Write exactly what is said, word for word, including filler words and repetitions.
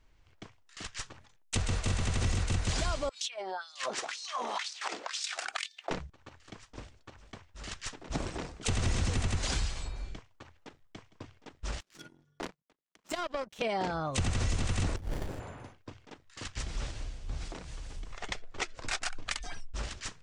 Double kill! Double kill!